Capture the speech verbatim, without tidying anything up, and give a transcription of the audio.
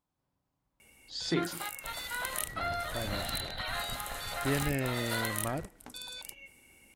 Sí. Vale, está en Asia. ¿Tiene mar?